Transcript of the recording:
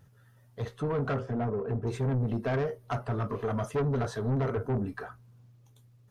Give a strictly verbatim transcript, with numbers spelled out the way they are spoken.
Estuvo encarcelado en prisiones militares hasta la proclamación de la Segunda República.